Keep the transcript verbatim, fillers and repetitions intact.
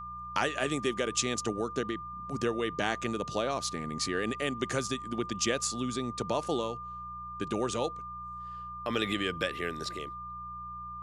I, I think they've got a chance to work their their way back into the playoff standings here. And and because the, with the Jets losing to Buffalo, the door's open. I'm going to give you a bet here in this game.